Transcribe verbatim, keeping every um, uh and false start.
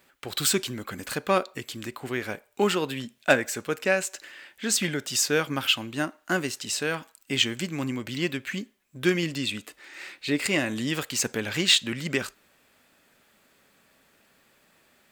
Pour tous ceux qui ne me connaîtraient pas et qui me découvriraient aujourd'hui avec ce podcast, je suis lotisseur, marchand de biens, investisseur et je vis de mon immobilier depuis deux mille dix-huit. J'ai écrit un livre qui s'appelle Riche de liberté.